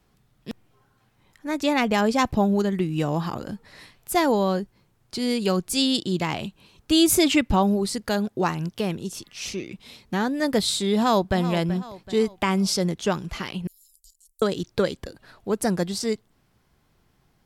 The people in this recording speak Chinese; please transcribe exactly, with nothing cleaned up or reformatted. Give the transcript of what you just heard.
那今天来聊一下澎湖的旅游好了。在我就是有记忆以来，第一次去澎湖是跟玩 game 一起去，然后那个时候本人就是单身的状态，对一对的，我整个就是